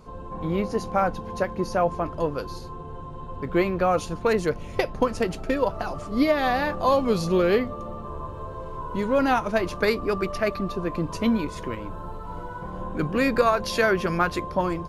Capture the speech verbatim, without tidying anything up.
You use this power to protect yourself and others. The green guards displays your hit points, H P or health. Yeah, obviously. You run out of H P, you'll be taken to the continue screen. The blue guard shows your magic point